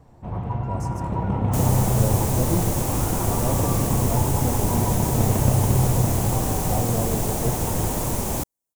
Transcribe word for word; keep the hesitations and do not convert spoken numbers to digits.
Klasický